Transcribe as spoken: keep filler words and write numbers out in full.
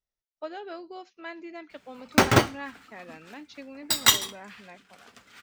خدا به او گفت من دیدم که قوم تو به هم رحم کردند، من چگونه به آنان رحم نکنم؟